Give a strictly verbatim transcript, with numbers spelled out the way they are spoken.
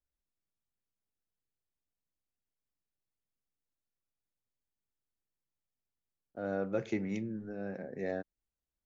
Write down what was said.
آه، باك يمين.